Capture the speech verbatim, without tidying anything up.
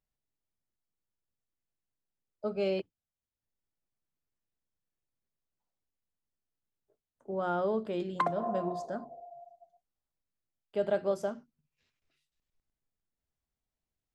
Ok, wow, qué lindo, me gusta. ¿Qué otra cosa?